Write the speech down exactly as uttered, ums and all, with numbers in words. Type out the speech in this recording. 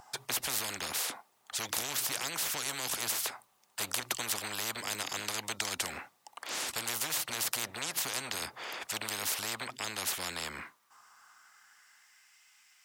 ist besonders. So groß die Angst vor ihm auch ist, er gibt unserem Leben eine andere Bedeutung. Wenn wir wüssten, es geht nie zu Ende, würden wir das Leben anders wahrnehmen.